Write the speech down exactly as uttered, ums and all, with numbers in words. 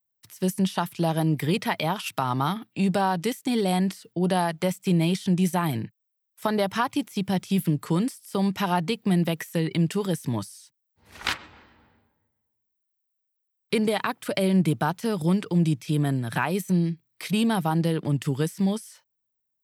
Wissenschaftlerin Greta Erschbarmer über Disneyland oder Destination Design. Von der partizipativen Kunst zum Paradigmenwechsel im Tourismus. In der aktuellen Debatte rund um die Themen Reisen, Klimawandel und Tourismus